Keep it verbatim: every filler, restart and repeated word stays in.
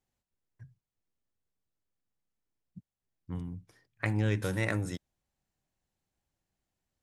Ừ. Anh ơi tối nay ăn gì?